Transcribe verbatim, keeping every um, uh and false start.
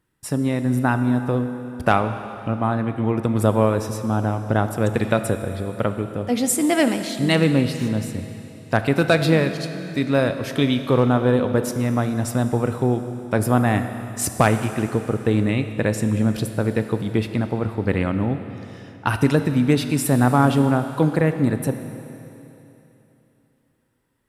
se mě jeden známý na to ptal. Normálně mi kvůli tomu zavolal, jestli si má dát brát své tritace, takže opravdu to... Takže si nevymýšlíme. Nevymýšlíme si. Tak je to tak, že tyhle ošklivý koronaviry obecně mají na svém povrchu takzvané spiky glykoproteiny, které si můžeme představit jako výběžky na povrchu virionu. A tyhle ty výběžky se navážou na konkrétní recept